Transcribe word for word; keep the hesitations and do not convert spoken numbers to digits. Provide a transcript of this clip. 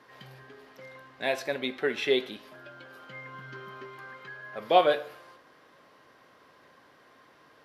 That's going to be pretty shaky. Above it,